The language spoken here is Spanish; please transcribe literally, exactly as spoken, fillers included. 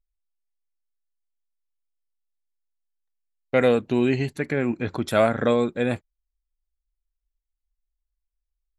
Pero tú dijiste que escuchabas rock en